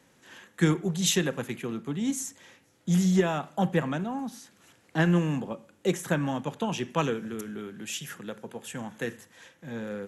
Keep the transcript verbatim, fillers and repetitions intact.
qu'au guichet de la préfecture de police, il y a en permanence un nombre extrêmement important, je n'ai pas le, le, le chiffre de la proportion en tête, euh,